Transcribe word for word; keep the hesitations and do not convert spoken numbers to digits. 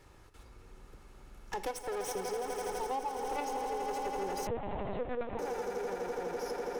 Aquesta decisió acabava amb tres anys d'especulació sobre la